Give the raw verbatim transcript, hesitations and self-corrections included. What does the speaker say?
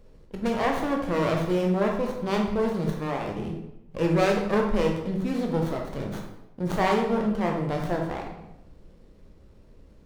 It may also occur as the amorphous, non-poisonous variety, a red, opaque, infusible substance, insoluble in carbon disulfide.